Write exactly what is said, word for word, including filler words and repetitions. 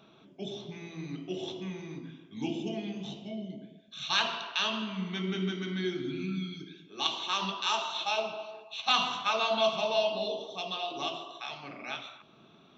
Uchn, uchn, nuchum, chu, chat am, lacham, achal, hachala, machala, mochama, lacham, rach.